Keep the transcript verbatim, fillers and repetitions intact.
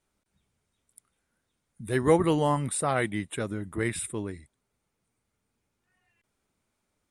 They rode alongside each other gracefully.